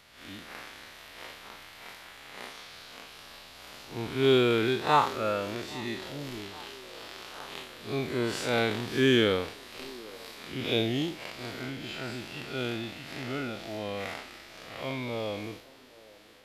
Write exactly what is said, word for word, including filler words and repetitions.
N A I N I 你呃呃问了我，嗯。